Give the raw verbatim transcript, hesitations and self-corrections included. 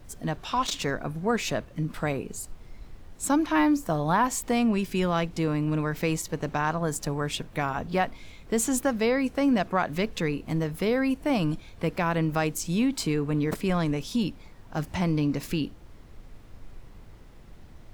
in a posture of worship and praise. Sometimes the last thing we feel like doing when we're faced with a battle is to worship God, yet this is the very thing that brought victory and the very thing that God invites you to when you're feeling the heat of pending defeat.